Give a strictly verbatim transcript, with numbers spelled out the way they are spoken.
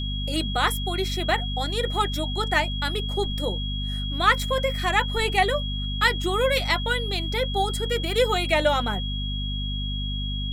এই বাস পরিষেবার অনির্ভরযোগ্যতায় আমি ক্ষুব্ধ। মাঝপথে খারাপ হয়ে গেল আর জরুরি অ্যাপয়েন্টমেন্টটায় পৌঁছতে দেরি হয়ে গেল আমার!